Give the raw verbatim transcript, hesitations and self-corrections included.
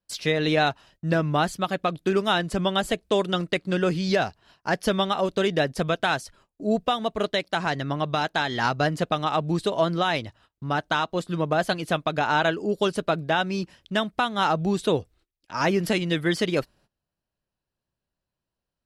Australia na mas makipagtulungan sa mga sektor ng teknolohiya at sa mga awtoridad sa batas upang maprotektahan ang mga bata laban sa pang-aabuso online matapos lumabas ang isang pag-aaral ukol sa pagdami ng pang-aabuso. Ayon sa University of